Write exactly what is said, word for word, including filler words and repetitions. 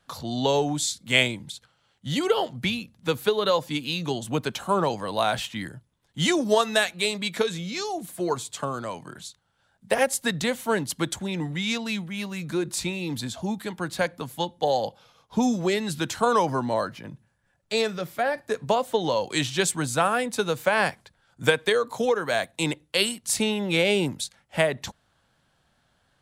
close games. You don't beat the Philadelphia Eagles with a turnover last year. You won that game because you forced turnovers. That's the difference between really, really good teams, is who can protect the football, who wins the turnover margin. And the fact that Buffalo is just resigned to the fact that their quarterback in eighteen games had